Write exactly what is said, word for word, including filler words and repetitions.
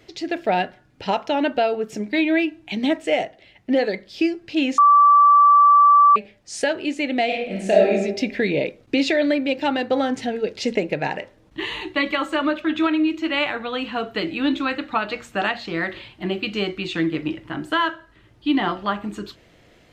to the front, popped on a bow with some greenery, and that's it. Another cute piece. So easy to make and so easy to create. Be sure and leave me a comment below and tell me what you think about it. Thank y'all so much for joining me today. I really hope that you enjoyed the projects that I shared. And if you did, be sure and give me a thumbs up. You know, like and subscribe.